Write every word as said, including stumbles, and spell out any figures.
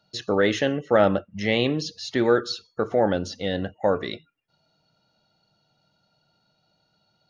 inspiration from James Stewart's performance in Harvey.